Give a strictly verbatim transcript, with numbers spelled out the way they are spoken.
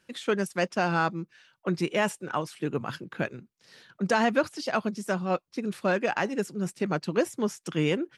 schönes Wetter haben und die ersten Ausflüge machen können. Und daher wird sich auch in dieser heutigen Folge einiges um das Thema Tourismus drehen.